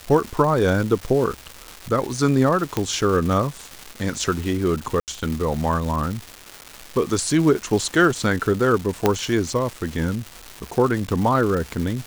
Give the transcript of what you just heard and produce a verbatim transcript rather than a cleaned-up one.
Port Praya had to port. That was in the article, sure enough, answered he who had questioned Bill Marline. But the Sea Witch will scarce anchor there before she is off again, according to my reckoning.